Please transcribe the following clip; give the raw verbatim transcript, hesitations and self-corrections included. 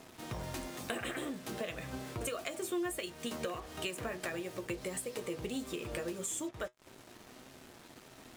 Espérenme. Digo, este es un aceitito que es para el cabello porque te hace que te brille el cabello súper.